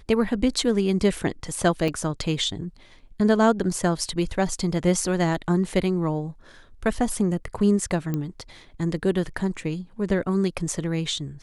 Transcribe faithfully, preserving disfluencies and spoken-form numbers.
They were habitually indifferent to self-exaltation, and allowed themselves to be thrust into this or that unfitting role, professing that the Queen's government and the good of the country were their only considerations.